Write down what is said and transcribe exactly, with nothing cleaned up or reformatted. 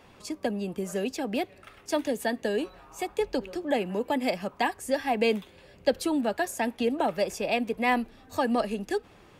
chức Tầm nhìn Thế giới cho biết, trong thời gian tới sẽ tiếp tục thúc đẩy mối quan hệ hợp tác giữa hai bên, tập trung vào các sáng kiến bảo vệ trẻ em Việt Nam khỏi mọi hình thức,